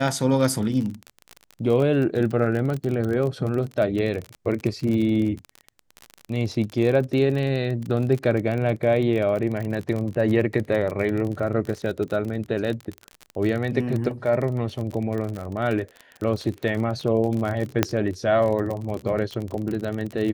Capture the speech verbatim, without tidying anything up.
solo gasolina. Yo el, el problema que le veo son los talleres, porque si ni siquiera tiene dónde cargar en la calle, ahora imagínate un taller que te arregle un carro que sea totalmente eléctrico. Obviamente que estos Ujú. carros no son como los normales, los sistemas son más especializados, los motores son completamente